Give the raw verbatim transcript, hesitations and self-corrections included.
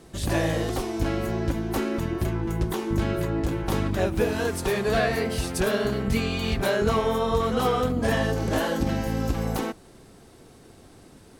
stellt. Er wird den Rechten die Belohnung nennen.